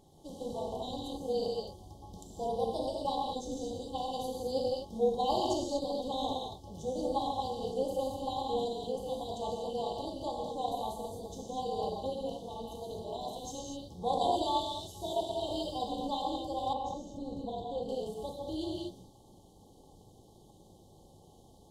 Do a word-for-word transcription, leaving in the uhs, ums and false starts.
क्योंकि वर्तमान चित्रे परिवर्तन होती चित्रे मोबाइल चित्रे जोड़ी हुआ निर्देश रखला निर्देश जारी करने अतिरिक्त मुख्य शासन सचिवालय अपडेट प्रणाली से बड़ा बदलला सरकारी अधिकारी करा छुट्टी बढ़ते निष्पत्ति